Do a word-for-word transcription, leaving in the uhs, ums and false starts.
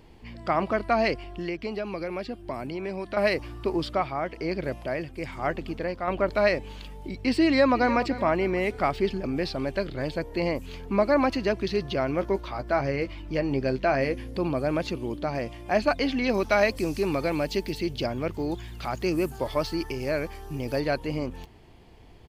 काम करता है। लेकिन जब मगरमच्छ पानी में होता है तो उसका हार्ट एक रेप्टाइल के हार्ट की तरह काम करता है, इसीलिए मगरमच्छ पानी में काफ़ी लंबे समय तक रह सकते हैं। मगरमच्छ जब किसी जानवर को खाता है या निगलता है तो मगरमच्छ रोता है। ऐसा इसलिए होता है क्योंकि मगरमच्छ किसी जानवर को खाते हुए बहुत सी एयर निगल जाते हैं।